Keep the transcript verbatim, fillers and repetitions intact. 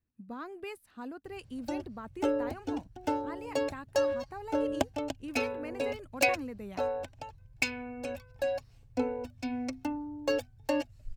ᱵᱟᱝ ᱵᱮᱥ ᱦᱟᱞᱚᱛ ᱨᱮ ᱤᱵᱷᱮᱱᱴ ᱵᱟᱹᱛᱤᱞ ᱛᱟᱭᱚᱢ ᱦᱚᱸ ᱟᱞᱮᱭᱟᱜ ᱴᱟᱠᱟ ᱦᱟᱛᱟᱣ ᱞᱟᱹᱜᱤᱫ ᱤᱧ ᱤᱵᱷᱮᱱᱴ ᱢᱮᱱᱮᱡᱟᱨᱤᱧ ᱚᱴᱟᱝ ᱞᱮᱫᱮᱭᱟ ᱾